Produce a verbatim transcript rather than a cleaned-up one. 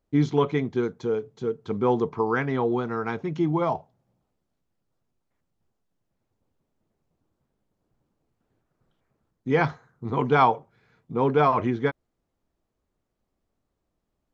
he's looking to to to to build a perennial winner, and I think he will. Yeah, no doubt, no doubt. He's got